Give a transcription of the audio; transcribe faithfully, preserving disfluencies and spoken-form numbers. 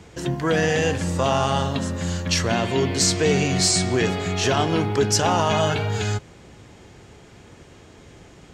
The bread of Favre traveled to space with Jean-Luc Picard.